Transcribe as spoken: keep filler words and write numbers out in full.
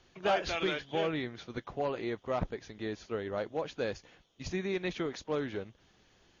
that speaks volumes for the quality of graphics in Gears three, right? Watch this. You see the initial explosion?